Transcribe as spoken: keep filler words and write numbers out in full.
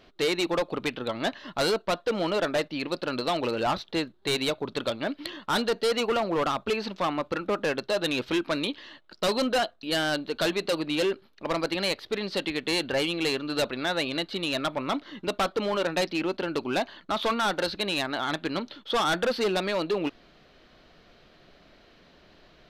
தேதி கூட குறிப்பிட்டிருக்காங்க. அதாவது பத்து மூணு ரெண்டாயிரத்தி இருபத்தி ரெண்டு தான் உங்களுக்கு லாஸ்ட் தேதியாக கொடுத்துருக்காங்க. அந்த தேதிக்குள்ள உங்களோட அப்ளிகேஷன் ஃபார்மை பிரிண்ட் அவுட் எடுத்து அதை நீங்கள் ஃபில் பண்ணி தகுந்த கல்வி தகுதிகள் அப்புறம் பார்த்தீங்கன்னா எக்ஸ்பீரியன்ஸ் சர்டிஃபிகேட் டிரைவிங்கில் இருந்தது அப்படின்னா அதை இணைச்சி நீங்கள் என்ன பண்ணணும், இந்த பத்து மூணு ரெண்டாயிரத்தி இருபத்தி ரெண்டுக்குள்ள நான் சொன்ன அட்ரஸுக்கு நீங்கள் அனுப்பிடணும். ஸோ அட்ரஸ் எல்லாமே வந்து உங்களுக்கு